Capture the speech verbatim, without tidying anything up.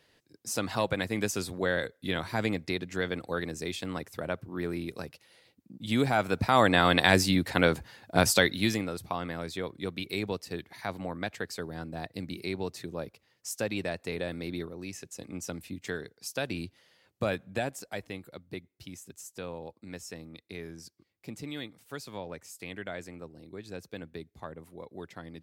some help. And I think this is where, you know, having a data-driven organization like ThreadUp really, like, you have the power now, and as you kind of uh, start using those polymailers, you'll you'll be able to have more metrics around that and be able to like study that data and maybe release it in some future study. But that's, I think, a big piece that's still missing is continuing, first of all, like standardizing the language. That's been a big part of what we're trying to